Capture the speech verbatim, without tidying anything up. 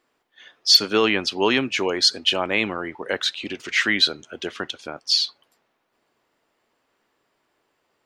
Civilians William Joyce and John Amory were executed for treason, a different offence.